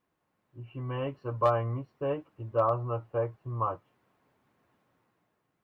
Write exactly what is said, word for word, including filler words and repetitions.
If he makes a buying mistake, it doesn't affect him much.